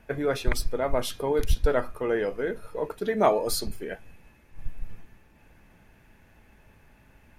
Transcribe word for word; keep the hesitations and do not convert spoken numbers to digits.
Pojawiła się sprawa szkoły przy torach kolejowych, o której mało osób wie